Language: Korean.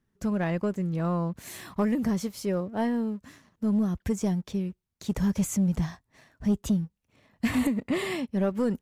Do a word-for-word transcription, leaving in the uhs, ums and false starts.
고통을 알거든요. 얼른 가십시오. 아유, 너무 아프지 않길 기도하겠습니다. 화이팅! 여러분,